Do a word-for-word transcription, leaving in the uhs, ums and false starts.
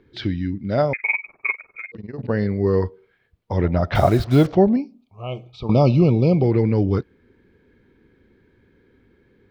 to you. Now, in your brain, well, are the narcotics good for me? Right. So now you in limbo, don't know what